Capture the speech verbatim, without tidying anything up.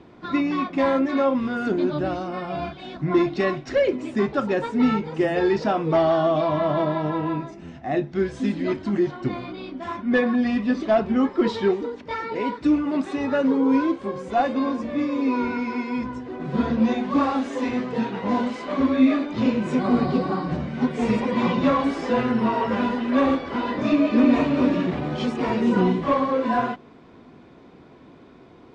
qu'un énorme dard. Mais quel trick, c'est orgasmique, elle est charmante. Elle peut séduire tous les tons, même les vieux travelots cochons. Et tout le monde s'évanouit pour sa grosse bite. Venez voir ces deux grosses couilles qui s'écoutent. C'est brillant seulement le mercredi. Le mercredi jusqu'à minuit.